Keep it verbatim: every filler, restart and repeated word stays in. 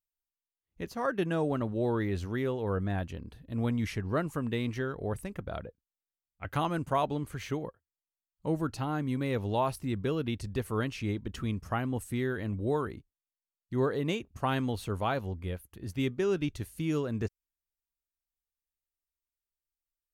It's hard to know when a worry is real or imagined, and when you should run from danger or think about it. A common problem for sure. Over time, you may have lost the ability to differentiate between primal fear and worry. Your innate primal survival gift is the ability to feel and